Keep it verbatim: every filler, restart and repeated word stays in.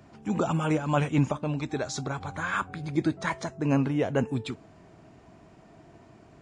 Juga amalia-amalia infaknya mungkin tidak seberapa, tapi begitu cacat dengan riya dan ujub.